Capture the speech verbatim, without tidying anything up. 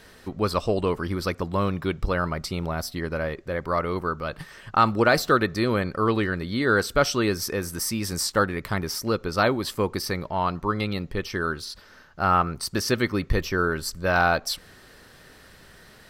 was a holdover. He was like the lone good player on my team last year that I that I brought over. But um, what I started doing earlier in the year, especially as as the season started to kind of slip, is I was focusing on bringing in pitchers, um, specifically pitchers that